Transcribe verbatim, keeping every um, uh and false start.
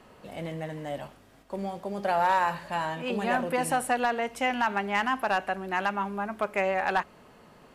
en el merendero? ¿Cómo, cómo trabajan? ¿Cómo y es yo la empiezo rutina? a hacer la leche en la mañana para terminarla más o menos, porque a las